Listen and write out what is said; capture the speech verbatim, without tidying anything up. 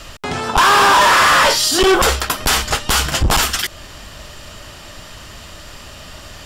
아, 씨!